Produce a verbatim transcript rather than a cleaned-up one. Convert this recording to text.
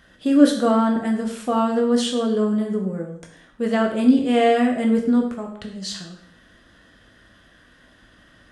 He was gone, and the father was so alone in the world, without any heir and with no prop to his house.